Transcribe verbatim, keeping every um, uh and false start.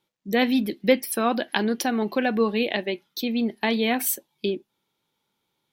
David Bedford a notamment collaboré avec Kevin Ayers et